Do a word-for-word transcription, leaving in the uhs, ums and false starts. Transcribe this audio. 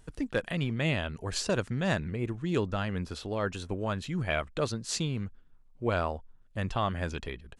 To think that any man or set of men made real diamonds as large as the ones you have doesn't seem, well," and Tom hesitated.